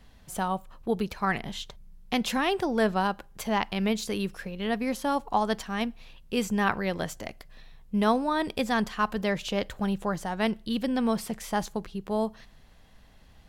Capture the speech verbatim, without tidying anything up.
self will be tarnished. And trying to live up to that image that you've created of yourself all the time is not realistic. No one is on top of their shit twenty-four seven. Even the most successful people